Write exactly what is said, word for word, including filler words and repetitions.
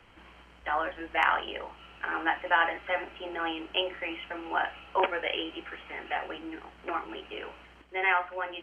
dollars in value. Um, that's about a seventeen million dollars increase from what over the eighty percent that we normally do. Then I also wanted you